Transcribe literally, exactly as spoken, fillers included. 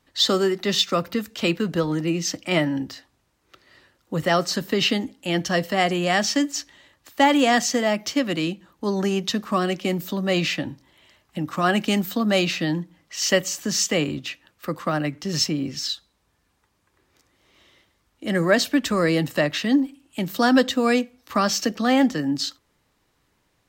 so that destructive capabilities end. Without sufficient anti-fatty acids, fatty acid activity will lead to chronic inflammation, and chronic inflammation sets the stage for chronic disease. In a respiratory infection, inflammatory prostaglandins